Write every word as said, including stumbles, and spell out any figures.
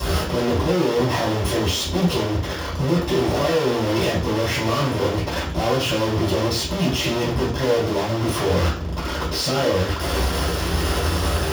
When Napoleon, having finished speaking, looked inquiringly at the Russian envoy, Balashov began a speech he had prepared long before. "Sire,"